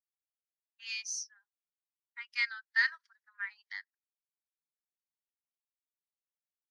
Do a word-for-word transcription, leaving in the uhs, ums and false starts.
Eso, hay que anotarlo porque imagínate.